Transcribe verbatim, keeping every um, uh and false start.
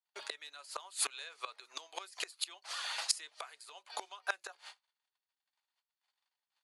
et menaçant soulève de nombreuses questions. C'est par exemple comment interpréter